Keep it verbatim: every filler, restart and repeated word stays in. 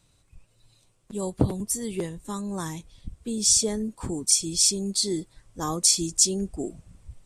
有朋自远方来，必先苦其心志，劳其筋骨。